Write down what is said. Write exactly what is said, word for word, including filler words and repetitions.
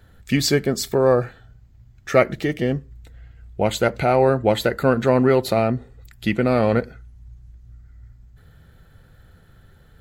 A few seconds for our track to kick in. Watch that power, watch that current draw in real time. Keep an eye on it.